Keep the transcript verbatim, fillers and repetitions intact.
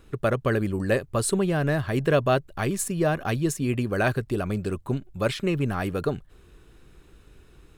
பரப்பளவில் உள்ள பசுமையான ஹைதராபாத் ஐசிஆர்ஐஎஸ்ஏடி வளாகத்தில் அமைந்திருக்கும் வர்ஷ்னேவின் ஆய்வகம்